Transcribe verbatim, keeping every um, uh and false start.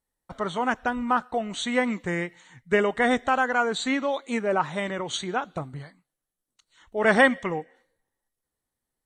Las personas están más conscientes de lo que es estar agradecido y de la generosidad también. Por ejemplo,